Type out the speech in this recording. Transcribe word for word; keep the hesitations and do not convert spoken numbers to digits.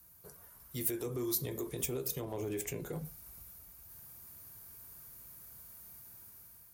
I wydobył z niego pięcioletnią może dziewczynkę.